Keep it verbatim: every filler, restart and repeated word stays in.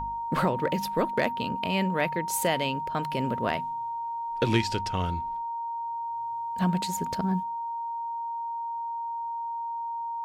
world, it's world-wrecking and record-setting pumpkin would weigh? At least a ton. How much is a ton?